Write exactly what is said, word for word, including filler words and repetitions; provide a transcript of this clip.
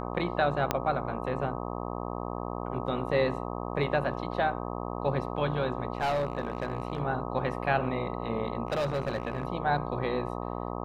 frita, o sea, papa a la francesa. Entonces, fritas salchicha, coges pollo desmechado, te lo echas encima, coges carne eh, en trozos, te lo echas encima, coges